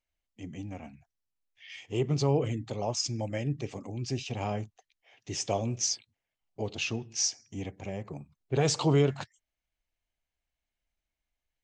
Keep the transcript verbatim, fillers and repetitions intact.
im Inneren. Ebenso hinterlassen Momente von Unsicherheit, Distanz oder Schutz ihre Prägung. Tedesco wirkt